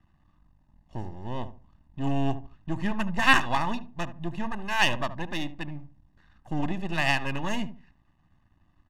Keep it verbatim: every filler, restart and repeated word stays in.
โหยูยูคิดว่ามันยากวะเฮ้ยแบบยูคิดว่ามันง่ายเหรอแบบได้ไปเป็นครูที่ฟินแลนด์เลยนะเว้ย